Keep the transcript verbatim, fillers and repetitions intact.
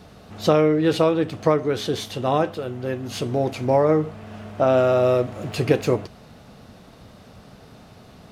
So yes, I need to progress this tonight and then some more tomorrow uh, to get to a